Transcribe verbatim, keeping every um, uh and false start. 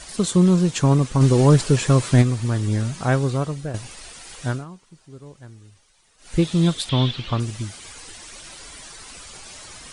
So soon as it shone upon the oyster-shell frame of my mirror, I was out of bed, and out with little Emily, picking up stones upon the beach.